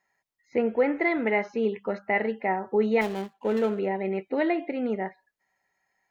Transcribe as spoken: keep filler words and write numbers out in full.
Se encuentra en Brasil, Costa Rica, Guyana, Colombia, Venezuela y Trinidad.